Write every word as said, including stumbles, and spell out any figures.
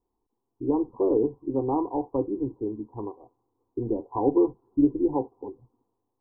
Jan Troell übernahm auch bei diesem Film die Kamera, in Der Taube spielte die Hauptrolle.